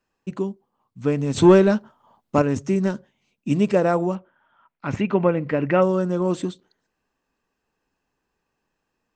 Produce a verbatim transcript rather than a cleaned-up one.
Venezuela, Palestina y Nicaragua, así como el encargado de negocios